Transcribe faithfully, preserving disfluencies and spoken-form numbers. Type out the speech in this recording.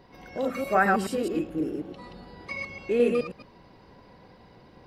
और ख्वाहिश इतनी एक